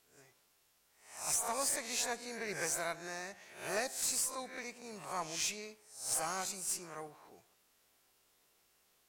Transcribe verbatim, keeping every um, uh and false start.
A stalo se, když nad tím byli bezradné, hle, přistoupili k ním dva muži v zářícím rouchu.